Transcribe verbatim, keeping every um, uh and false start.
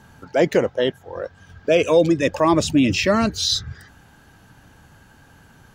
They could have paid for it. They owe me. They promised me insurance.